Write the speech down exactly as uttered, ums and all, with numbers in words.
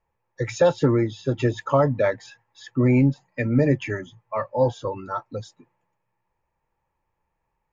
Accessories such as card decks, screens, and miniatures are also not listed.